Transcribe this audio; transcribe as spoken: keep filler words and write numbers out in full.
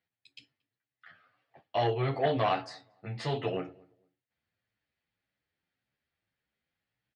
I'll work all night, until dawn.